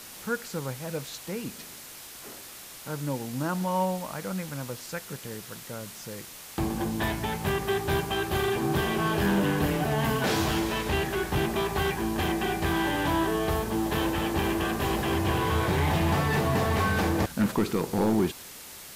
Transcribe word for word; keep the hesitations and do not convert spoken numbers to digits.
Perks of a head of state. I have no limo. I don't even have a secretary, for God's sake. And of course, there'll always